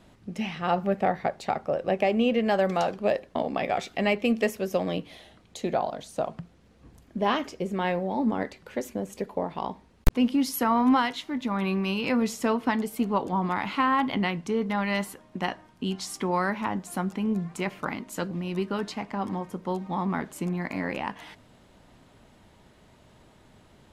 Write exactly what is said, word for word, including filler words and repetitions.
to have with our hot chocolate. Like, I need another mug, but oh my gosh. And I think this was only two dollars. So that is my Walmart Christmas decor haul. Thank you so much for joining me. It was so fun to see what Walmart had, and I did notice that each store had something different. So maybe go check out multiple Walmarts in your area.